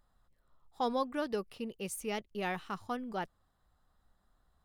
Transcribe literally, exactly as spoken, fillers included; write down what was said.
সমগ্ৰ দক্ষিণ এছিয়াত ইয়াৰ শাসন গাঁথনি